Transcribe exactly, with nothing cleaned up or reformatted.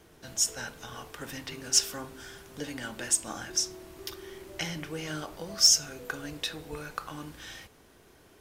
that are preventing us from living our best lives. And we are also going to work on